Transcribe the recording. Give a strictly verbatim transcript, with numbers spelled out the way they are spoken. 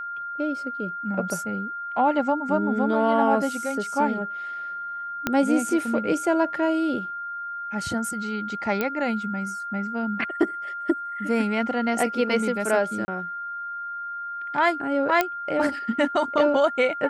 Que é isso aqui? Não Opa. sei. Olha, vamos, vamos, vamos ali na roda Nossa gigante, corre. senhora. Mas e Vem aqui se for, e comigo. se ela cair? A chance de, de cair é grande, mas, mas vamos. Vem, entra nessa aqui Aqui nesse comigo, essa próximo, aqui. ó. Ai, Ai, eu, ai, eu, eu vou eu, morrer. eu